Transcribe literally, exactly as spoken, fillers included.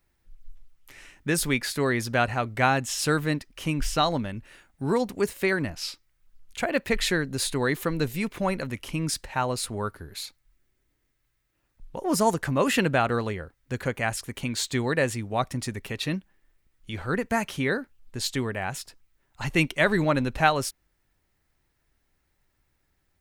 This week's story is about how God's servant, King Solomon, ruled with fairness. Try to picture the story from the viewpoint of the king's palace workers. "What was all the commotion about earlier?" the cook asked the king's steward as he walked into the kitchen. "You heard it back here?" the steward asked. "I think everyone in the palace..."